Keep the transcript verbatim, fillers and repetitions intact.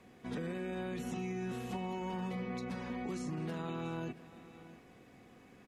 Earth you formed was not